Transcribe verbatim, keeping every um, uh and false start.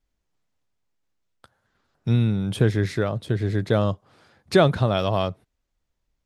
嗯，确实是啊，确实是这样。这样看来的话，